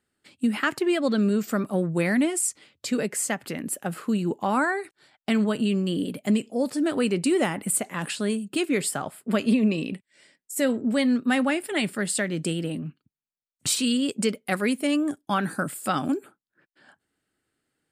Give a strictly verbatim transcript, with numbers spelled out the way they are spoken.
You have to be able to move from awareness to acceptance of who you are and what you need. And the ultimate way to do that is to actually give yourself what you need. So when my wife and I first started dating, she did everything on her phone.